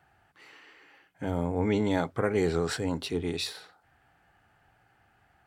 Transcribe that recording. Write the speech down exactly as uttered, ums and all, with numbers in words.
у меня прорезался интерес.